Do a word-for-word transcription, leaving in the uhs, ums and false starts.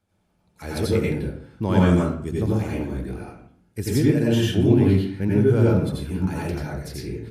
Also Ende. Neumann wird noch einmal geladen. Es wird ein bisschen schwummrig, wenn Behörden aus ihrem Alltag erzählen.